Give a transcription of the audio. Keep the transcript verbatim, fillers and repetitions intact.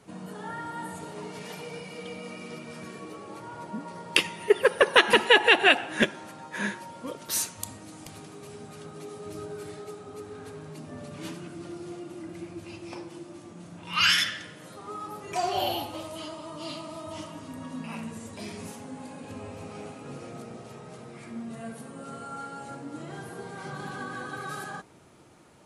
Whoops.